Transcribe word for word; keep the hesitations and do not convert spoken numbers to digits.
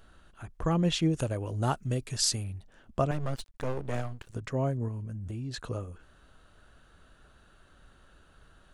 I promise you that I will not make a scene, but I must go down to the drawing-room in these clothes.